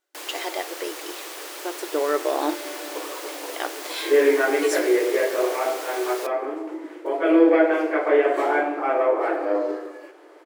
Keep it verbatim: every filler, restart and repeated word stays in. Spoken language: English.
which I had to have a baby. That's adorable. Yep.